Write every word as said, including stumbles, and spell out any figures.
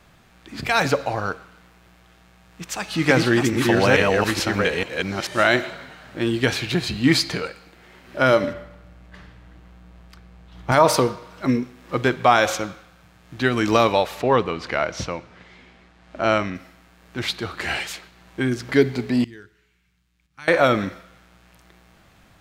These guys are, it's like you guys are eating filet every Sunday, right? And you guys are just used to it. Um, I also am a bit biased. I dearly love all four of those guys, so um, they're still good. It is good to be here. I um,